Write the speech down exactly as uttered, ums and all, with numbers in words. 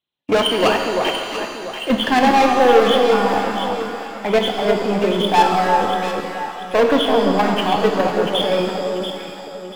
You'll see why. It's kind of like those, uh, I guess, other paintings that are focused on one topic, like let's say